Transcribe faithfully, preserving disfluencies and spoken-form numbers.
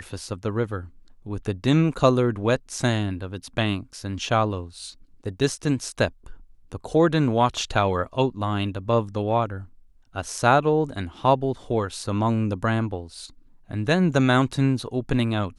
surface of the river, with the dim-colored wet sand of its banks and shallows, the distant steppe, the cordon watchtower outlined above the water, a saddled and hobbled horse among the brambles, and then the mountains opening out